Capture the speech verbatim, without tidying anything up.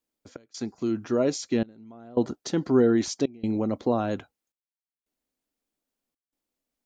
effects include dry skin and mild, temporary stinging when applied.